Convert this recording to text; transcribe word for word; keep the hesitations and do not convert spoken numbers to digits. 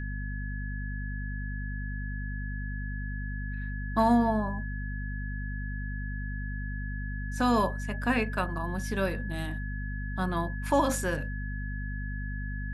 おー、そう、世界観が面白いよね。あの、フォース、